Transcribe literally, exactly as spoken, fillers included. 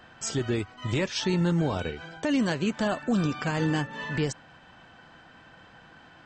Сліди, верши і мемуари. Талановито, унікально, без